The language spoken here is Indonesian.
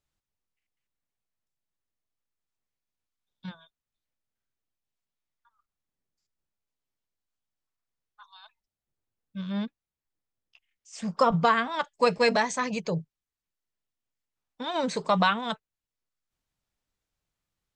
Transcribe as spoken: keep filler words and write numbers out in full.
Hmm. Mm-mm. Suka banget kue-kue basah gitu. Hmm, suka banget.